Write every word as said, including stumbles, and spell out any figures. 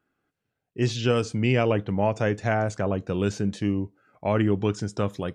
It's just me. I like to multitask. I like to listen to audiobooks and stuff like